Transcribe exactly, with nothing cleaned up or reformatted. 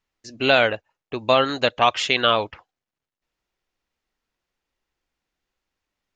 his blood to burn the toxin out.